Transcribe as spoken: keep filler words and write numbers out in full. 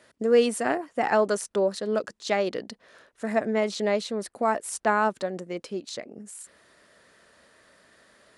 Louisa, the eldest daughter, looked jaded, for her imagination was quite starved under their teachings.